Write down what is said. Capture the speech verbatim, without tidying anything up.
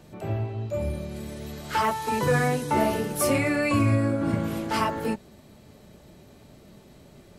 Happy birthday to you. Happy